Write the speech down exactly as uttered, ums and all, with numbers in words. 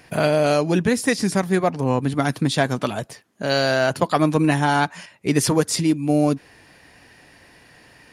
أه والبلاي ستيشن صار فيه برضه مجموعة مشاكل طلعت. أه أتوقع من ضمنها إذا سويت سليب مود